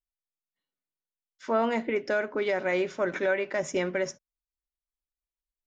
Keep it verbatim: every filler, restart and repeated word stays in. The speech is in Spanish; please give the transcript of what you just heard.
Fue un escritor cuya raíz folclórica siempre estuvo